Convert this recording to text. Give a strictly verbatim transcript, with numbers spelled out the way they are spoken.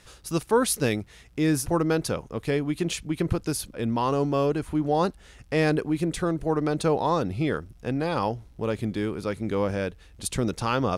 So the first thing is Portamento. Okay, we can we can put this in mono mode if we want, and we can turn Portamento on here. And now what I can do is I can go ahead, just turn the time up,